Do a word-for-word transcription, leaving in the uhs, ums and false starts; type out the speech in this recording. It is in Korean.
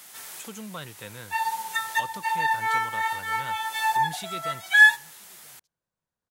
초중반일 때는 어떻게 단점으로 나타나냐면 음식에 대한